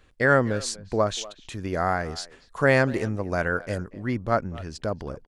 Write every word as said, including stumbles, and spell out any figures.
Aramis blushed to the eyes, crammed in the letter, and rebuttoned his doublet.